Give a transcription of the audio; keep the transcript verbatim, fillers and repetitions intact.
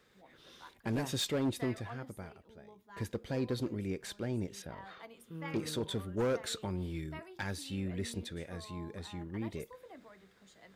And that's yeah. a strange thing to have about a play, because the play doesn't really explain itself. Mm. It sort of works on you as you listen to it, as you as you read it.